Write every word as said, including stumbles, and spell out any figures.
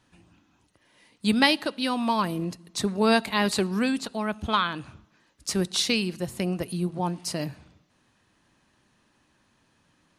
You make up your mind to work out a route or a plan to achieve the thing that you want to.